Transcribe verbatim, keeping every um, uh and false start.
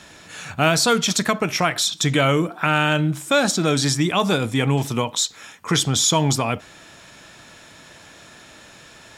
Uh, so just a couple of tracks to go, and first of those is the other of the unorthodox Christmas songs that I